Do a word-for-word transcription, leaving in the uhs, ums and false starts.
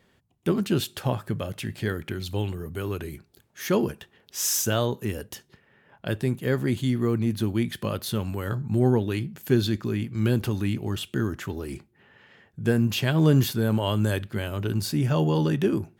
Don't just talk about your character's vulnerability. Show it. Sell it. I think every hero needs a weak spot somewhere, morally, physically, mentally, or spiritually. Then challenge them on that ground and see how well they do.